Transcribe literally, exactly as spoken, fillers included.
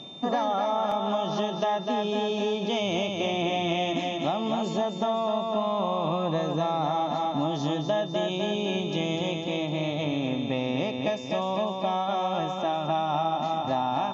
मुझदा दीजे के गमज़दों को रज़ा, मुझदा दीजे के बेकसों का सहारा।